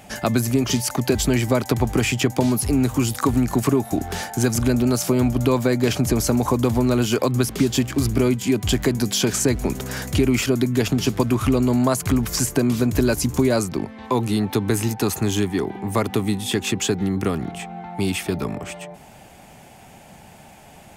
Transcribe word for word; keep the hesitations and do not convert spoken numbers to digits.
Aby zwiększyć skuteczność, warto poprosić o pomoc innych użytkowników ruchu. Ze względu na swoją budowę, gaśnicę samochodową należy odbezpieczyć, uzbroić i odczekać do trzech sekund. Kieruj środek gaśniczy pod uchyloną maskę lub w systemie wentylacji pojazdu. Ogień to bezlitosny żywioł. Warto wiedzieć, jak się przed nim bronić. Miej świadomość.